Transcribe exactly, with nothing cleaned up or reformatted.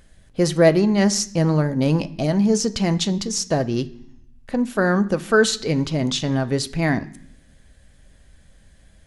His readiness in learning and his attention to study confirmed the first intention of his parents.